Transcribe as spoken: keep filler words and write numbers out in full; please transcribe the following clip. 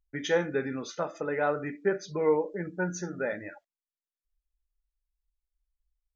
Vicende di uno staff legale di Pittsburgh in Pennsylvania.